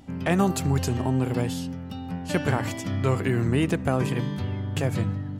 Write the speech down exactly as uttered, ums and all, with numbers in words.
en ontmoeten onderweg. Gebracht door uw medepelgrim Kevin.